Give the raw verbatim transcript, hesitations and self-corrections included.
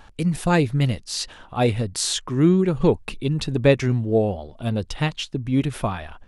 In five minutes I had screwed a hook into the bedroom wall and attached the beautifier